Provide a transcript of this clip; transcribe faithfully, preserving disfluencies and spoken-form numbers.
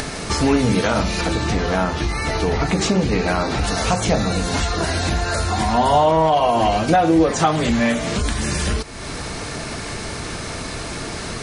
부모님이랑 가족들이랑 또 학교 친구들이랑 같이 파티 한번 해보고 싶어요. 어, 那如果昌明呢？